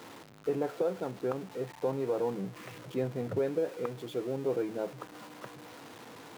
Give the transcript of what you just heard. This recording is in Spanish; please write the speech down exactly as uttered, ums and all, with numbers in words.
El actual campeón es Tony Baroni, quien se encuentra en su segundo reinado.